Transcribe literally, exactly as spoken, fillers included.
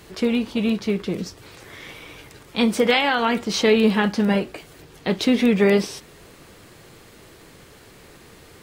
Tootie Cutie Tutus. And today I'd like to show you how to make a tutu dress